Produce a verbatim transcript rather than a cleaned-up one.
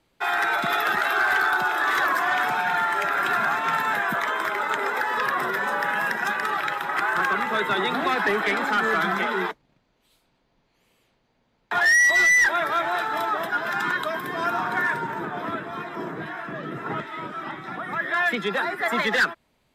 咁佢就應該俾警察上嘅。記住啲，記住啲。